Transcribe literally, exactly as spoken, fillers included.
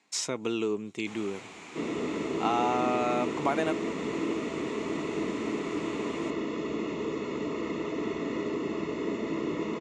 sebelum tidur. Uh, kemarin aku